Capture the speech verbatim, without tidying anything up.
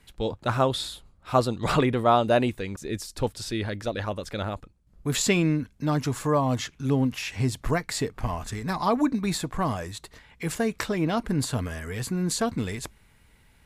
But the House hasn't rallied around anything. It's tough to see exactly how that's going to happen. We've seen Nigel Farage launch his Brexit party. Now, I wouldn't be surprised if they clean up in some areas and then suddenly it's